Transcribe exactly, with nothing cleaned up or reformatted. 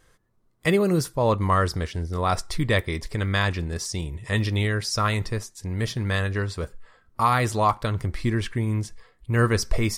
Anyone who's followed Mars missions in the last two decades can imagine this scene. Engineers, scientists, and mission managers with eyes locked on computer screens, nervous pacing